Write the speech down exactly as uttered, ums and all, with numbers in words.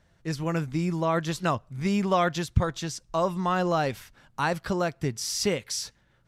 is one of the largest, no, the largest purchase of my life. I've collected six